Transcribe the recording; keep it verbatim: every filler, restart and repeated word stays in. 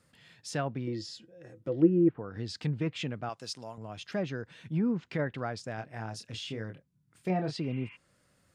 Selby's belief or his conviction about this long lost treasure, you've characterized that as a shared fantasy, and you've